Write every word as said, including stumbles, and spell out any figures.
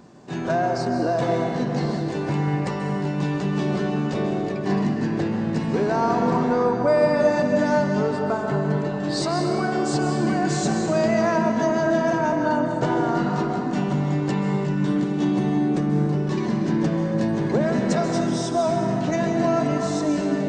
Passing lanes. Well, I wonder where that driver's bound. Somewhere, somewhere, somewhere out there that I've not found. Where a touch of smoke and what it seems.